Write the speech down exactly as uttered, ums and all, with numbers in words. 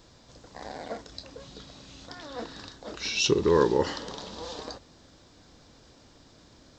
She's so adorable.